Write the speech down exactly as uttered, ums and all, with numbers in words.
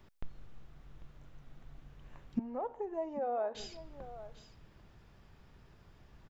ну ты даешь